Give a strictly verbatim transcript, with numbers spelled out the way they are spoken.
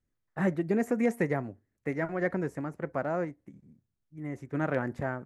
Ay, yo, yo en estos días te llamo. Te llamo ya cuando esté más preparado y, y- y necesito una revancha